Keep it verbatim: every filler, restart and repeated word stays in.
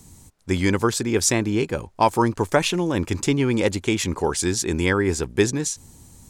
The University of San Diego, offering professional and continuing education courses in the areas of business,